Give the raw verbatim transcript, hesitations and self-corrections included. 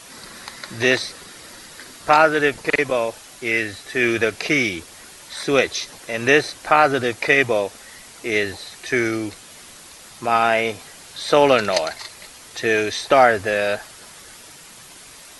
This positive cable is to the key switch, and this positive cable is to my solenoid to start the